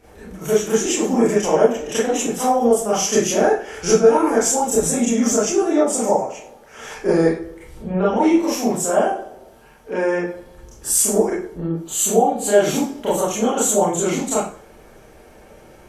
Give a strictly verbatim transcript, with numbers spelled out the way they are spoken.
Weszliśmy w góry wieczorem, czekaliśmy całą noc na szczycie, żeby rano jak słońce wzejdzie już za zimno je obserwować. Na mojej koszulce słońce, to zaćmione słońce rzuca